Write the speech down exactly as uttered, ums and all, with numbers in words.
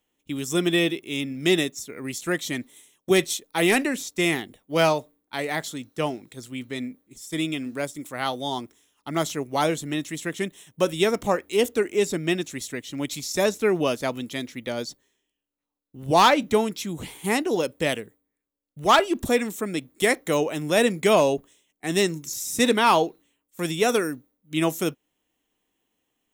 He was limited in minutes restriction, which I understand. Well, I actually don't, because we've been sitting and resting for how long. I'm not sure why there's a minutes restriction. But the other part, if there is a minutes restriction, which he says there was, Alvin Gentry does, why don't you handle it better? Why do you play him from the get-go and let him go and then sit him out for the other, you know, for the